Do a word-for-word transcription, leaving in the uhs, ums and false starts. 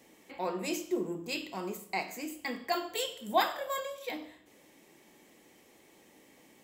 always to rotate on its axis and complete one revolution.